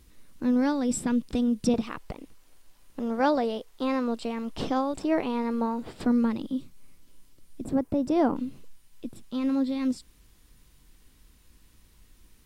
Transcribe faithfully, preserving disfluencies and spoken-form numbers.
when really something did happen. When really Animal Jam killed your animal for money. It's what they do. It's Animal Jam's